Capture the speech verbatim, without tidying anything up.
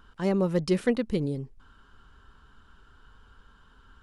I am of a different opinion.